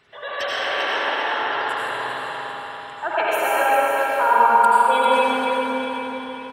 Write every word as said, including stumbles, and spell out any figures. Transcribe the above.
Okay, so